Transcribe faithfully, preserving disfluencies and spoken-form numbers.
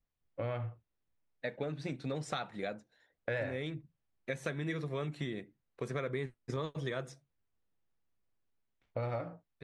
Ah, É quando, assim, tu não sabe, tá ligado? Que é. nem essa mina que eu tô falando que, pô, você parabéns, tá ligado? Aham.